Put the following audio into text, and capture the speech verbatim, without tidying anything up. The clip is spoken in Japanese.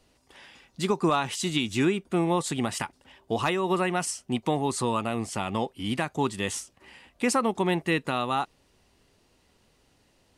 時刻はしちじじゅういっぷんを過ぎました。おはようございます。日本放送アナウンサーの飯田浩司です。今朝のコメンテーターは